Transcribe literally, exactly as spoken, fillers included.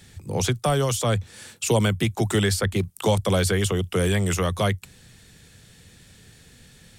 Osittain joissain Suomen pikkukylissäkin kohtalaisen iso juttu ja jengi syö kaikki.